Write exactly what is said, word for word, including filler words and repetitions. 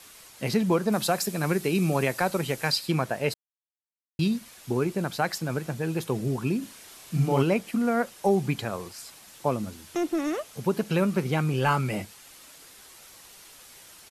Εσείς μπορείτε να ψάξετε και να βρείτε ή μοριακά τροχιακά σχήματα ή μπορείτε να ψάξετε να βρείτε, αν θέλετε, στο Google Molecular Orbitals. Όλα μαζί. Mm-hmm. Οπότε πλέον, παιδιά, μιλάμε.